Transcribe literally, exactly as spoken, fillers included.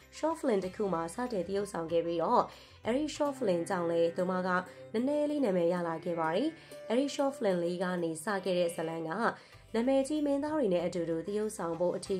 short film တစ်ခုမှာစတဲ့တရုပ်ဆောင်ခဲ့ပြီးတော့အဲဒီ short film ကြောင့်လေသူမကနည်းနည်းလေးနာမည်ရလာခဲ့ပါတယ်အဲဒီ short film လေးကနေစခဲ့တဲ့ဇာတ်လမ်းကနာမည်ကြီးမင်းသားတွေနဲ့အတူတူတရုပ်ဆောင်ဖို့အထီး